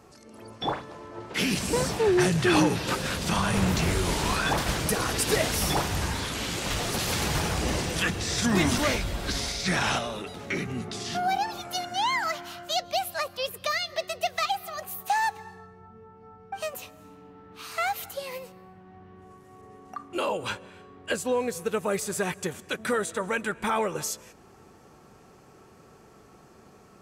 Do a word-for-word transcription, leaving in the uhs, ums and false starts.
Peace and hope find you. Dodge this! The truth shall endure. What do we do now? The Abyss Lecter's gone, but the device won't stop. And Halfdan... No! As long as the device is active, the cursed are rendered powerless.